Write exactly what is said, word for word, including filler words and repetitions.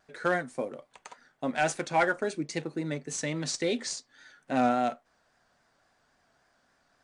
the current photo. Um, as photographers, we typically make the same mistakes. Uh,